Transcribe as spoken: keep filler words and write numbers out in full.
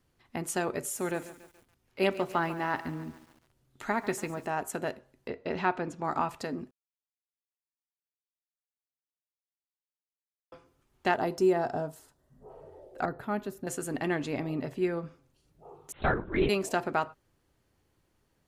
And so it's sort of amplifying that and practicing with that so that it, it happens more often. That idea of our consciousness as an energy. I mean, if you start reading stuff about